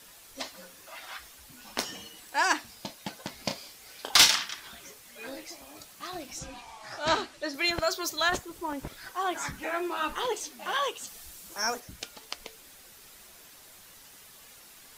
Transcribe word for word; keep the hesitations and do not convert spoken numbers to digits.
Ah! Alex, Alex! Oh, this video's not supposed to last this long. Alex, get him up! Alex, Alex, Alex!